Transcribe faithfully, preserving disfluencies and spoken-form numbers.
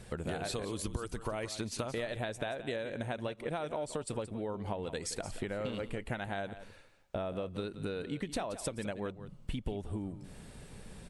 Yeah, so it was the birth of Christ and stuff? Yeah, it has that, yeah, and it had like it had all sorts of like warm holiday stuff, you know, mm. like it kind of had uh, the, the, the, you could tell it's something that were people who